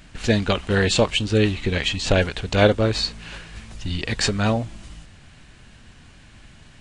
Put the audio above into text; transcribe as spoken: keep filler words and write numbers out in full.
You've then got various options there. You could actually save it to a database, the X M L,